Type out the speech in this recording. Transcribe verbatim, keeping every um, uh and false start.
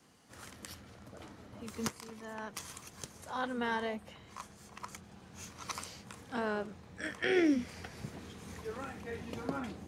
You can see that it's automatic. Um, You're running, Casey, you're running.